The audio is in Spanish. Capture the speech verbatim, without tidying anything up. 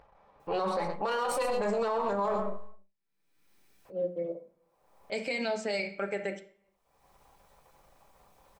No sé. Bueno, no sé, decime vos mejor. Es que no sé, porque te